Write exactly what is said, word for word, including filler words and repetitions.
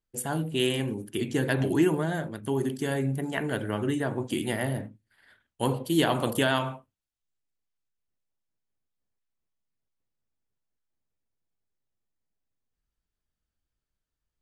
sáu game kiểu chơi cả buổi luôn á, mà tôi tôi chơi nhanh nhanh rồi rồi tôi đi ra một câu chuyện à. Ủa chứ giờ ông còn chơi không?